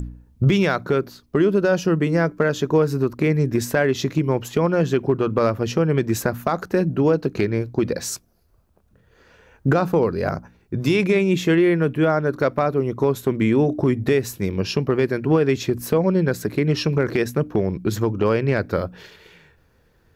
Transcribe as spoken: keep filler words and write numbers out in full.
Binjakët. Për ju të dashur binjak, parashikohet se do të keni disa rishikime opsionesh dhe kur do të ballafaqoheni me disa fakte, duhet të keni kujdes. Gafordhja. Djegja e një qeriri në dy anët ka patur një kosto mbi ju, kujdesni më shumë për veten tuaj dhe qetësoni nëse keni shumë kërkesë në punë, zvogëlojeni atë.